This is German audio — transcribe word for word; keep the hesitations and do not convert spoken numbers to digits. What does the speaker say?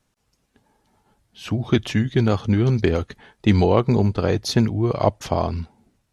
Suche Züge nach Nürnberg, die morgen um dreizehn Uhr abfahren.